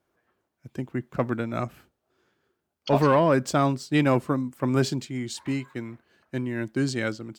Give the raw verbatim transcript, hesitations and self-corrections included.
I think we've covered enough. Awesome. Overall, it sounds, you know, from, from listening to you speak and, and your enthusiasm, it